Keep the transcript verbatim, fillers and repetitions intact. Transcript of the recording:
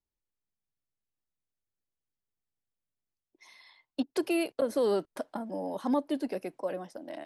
一時、うんそう、たあの、ハマってる時は結構ありましたね。